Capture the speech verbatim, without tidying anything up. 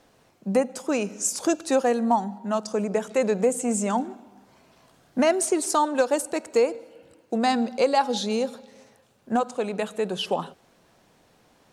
détruit structurellement notre liberté de décision, même s'il semble respecter ou même élargir notre liberté de choix.